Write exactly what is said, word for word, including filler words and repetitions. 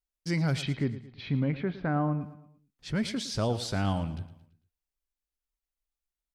Amazing how she could, she makes her sound, she makes herself sound